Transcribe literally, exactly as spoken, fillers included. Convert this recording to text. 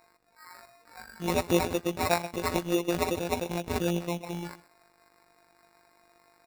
Una cosa pensate che io questa trasformazione non